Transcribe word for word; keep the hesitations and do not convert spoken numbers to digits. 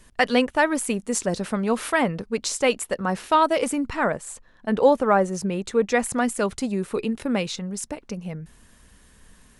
At length I received this letter from your friend, which states that my father is in Paris, and authorizes me to address myself to you for information respecting him.